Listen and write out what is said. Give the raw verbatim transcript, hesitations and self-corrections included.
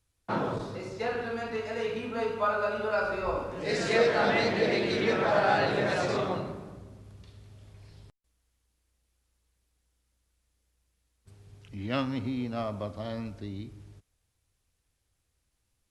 Es ciertamente elegible para la liberación. Es ciertamente elegible para la liberación. Yam hi na batanti